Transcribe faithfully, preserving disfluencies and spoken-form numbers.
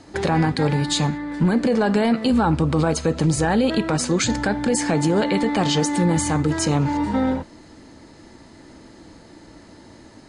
Петра Анатольевича. Мы предлагаем и вам побывать в этом зале и послушать, как происходило это торжественное событие.